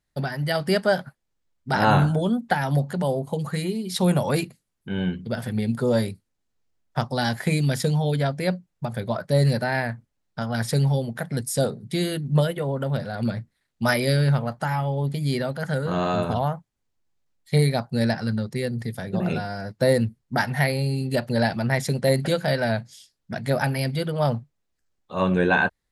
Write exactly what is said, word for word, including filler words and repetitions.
Và bạn giao tiếp á, bạn À, muốn tạo một cái bầu không khí sôi nổi ừ, thì bạn phải mỉm cười, hoặc là khi mà xưng hô giao tiếp bạn phải gọi tên người ta, hoặc là xưng hô một cách lịch sự, chứ mới vô đâu phải là mày mày ơi hoặc là tao cái gì đó các thứ cũng ờ, khó. Khi gặp người lạ lần đầu tiên thì phải cái gọi này, là tên. Bạn hay gặp người lạ bạn hay xưng tên trước hay là bạn kêu anh em trước đúng không? ờ, người lạ